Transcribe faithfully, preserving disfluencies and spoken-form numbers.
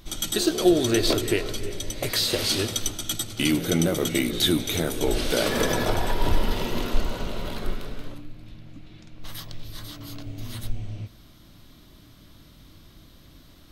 Isn't all this a bit excessive? You can never be too careful, Daniel.